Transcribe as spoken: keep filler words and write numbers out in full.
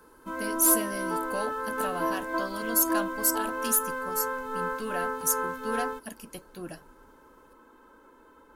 Se dedicó a trabajar todos los campos artísticos: pintura, escultura, arquitectura.